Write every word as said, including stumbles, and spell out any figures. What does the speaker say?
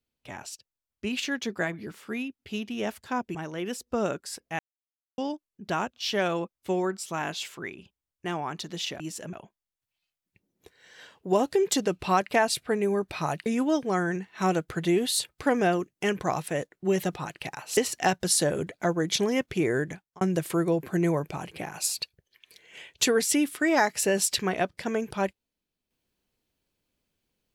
podcast. Be sure to grab your free P D F copy of my latest books at show forward slash free. Now on to the show. Welcome to the Podcastpreneur Pod, where you will learn how to produce, promote, and profit with a podcast. This episode originally appeared on the Frugalpreneur podcast. To receive free access to my upcoming podcast,